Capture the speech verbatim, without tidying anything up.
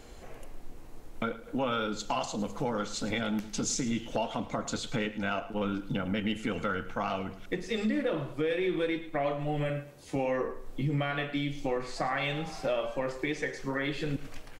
It was awesome, of course, and to see Qualcomm participate in that was, you know, made me feel very proud. It's indeed a very, very proud moment for humanity, for science, uh, for space exploration.